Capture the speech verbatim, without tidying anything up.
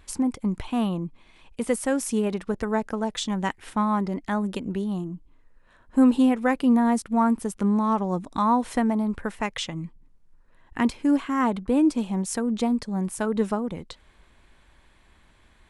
embarrassment and pain is associated with the recollection of that fond and elegant being, whom he had recognized once as the model of all feminine perfection, and who had been to him so gentle and so devoted.